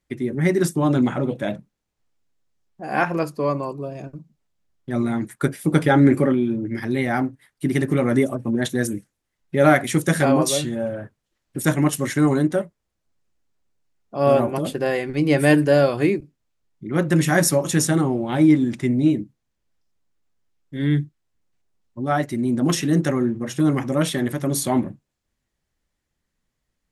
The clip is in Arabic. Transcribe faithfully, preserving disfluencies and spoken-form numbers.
كتير. ما هي دي الاسطوانه المحروقه بتاعتي. احلى اسطوانه والله يعني. يلا يا عم، فكك فكك يا عم من الكره المحليه يا عم، كده كده كره رديئه اصلا ملهاش لازمه. ايه رايك؟ شفت اخر اه ماتش والله. آه، شفت اخر ماتش برشلونه والانتر؟ اه دوري ابطال. الماتش ده يمين يامال ده رهيب. الواد ده مش عارف سبعتاشر سنه وعيل تنين. امم والله عيل تنين. ده ماتش الانتر والبرشلونه اللي ما حضرهاش يعني فات نص عمره.